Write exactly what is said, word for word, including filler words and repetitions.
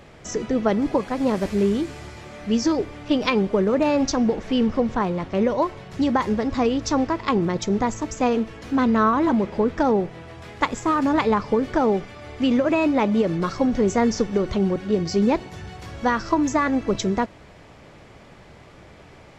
sự tư vấn của các nhà vật lý. Ví dụ, hình ảnh của lỗ đen trong bộ phim không phải là cái lỗ, như bạn vẫn thấy trong các ảnh mà chúng ta sắp xem, mà nó là một khối cầu. Tại sao nó lại là khối cầu? Vì lỗ đen là điểm mà không thời gian sụp đổ thành một điểm duy nhất, và không gian của chúng ta